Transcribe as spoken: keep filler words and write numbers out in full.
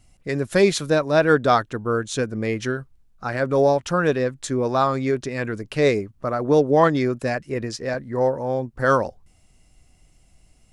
In the face of that letter, Doctor Bird, said the Major, I have no alternative to allowing you to enter the cave, but I will warn you that it is at your own peril.